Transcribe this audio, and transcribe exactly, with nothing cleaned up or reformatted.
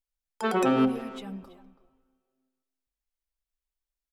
Audio Jungle.